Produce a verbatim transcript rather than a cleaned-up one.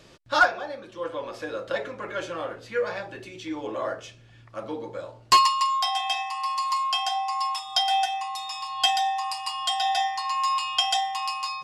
Hi, my name is George Balmaceda, Tycoon Percussion Artist. Here I have the T G O Large, a go-go bell.